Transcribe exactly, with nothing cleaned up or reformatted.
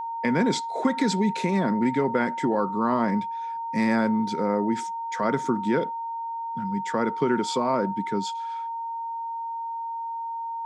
And then as quick as we can, we go back to our grind, and uh, we f- try to forget, and we try to put it aside, because